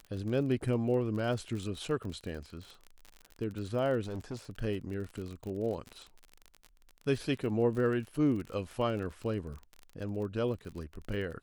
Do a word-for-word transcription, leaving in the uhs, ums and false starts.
As men become more the masters of circumstances, their desires anticipate mere physical wants. They seek a more varied food of finer flavor and more delicately prepared.